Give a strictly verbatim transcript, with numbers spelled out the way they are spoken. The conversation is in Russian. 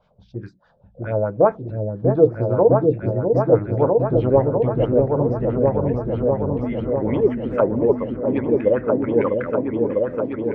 через двадцать ведет тренировки, тренировки,